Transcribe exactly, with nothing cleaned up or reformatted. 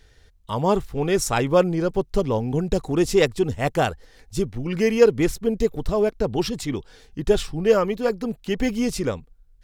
আমার ফোনে সাইবার নিরাপত্তা লঙ্ঘনটা করেছে একজন হ্যাকার, যে বুলগেরিয়ার বেসমেন্টে কোথাও একটা বসেছিল। এটা শুনে আমি তো একদম কেঁপে গিয়েছিলাম।